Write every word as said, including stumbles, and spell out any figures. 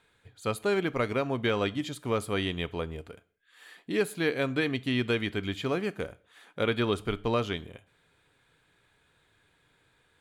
Составили программу биологического освоения планеты. Если эндемики ядовиты для человека, родилось предположение,